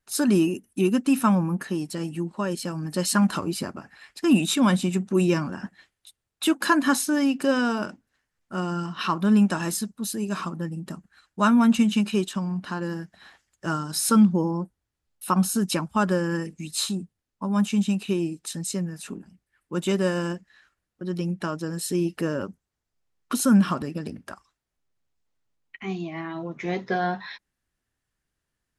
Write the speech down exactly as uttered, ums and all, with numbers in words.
这里有一个地方我们可以再优化一下，我们再商讨一下吧。这个语气完全就不一样了，就看他是一个呃好的领导还是不是一个好的领导，完完全全可以从他的呃生活方式、讲话的语气，完完全全可以呈现得出来。我觉得我的领导真的是一个不是很好的一个领导。哎呀，我觉得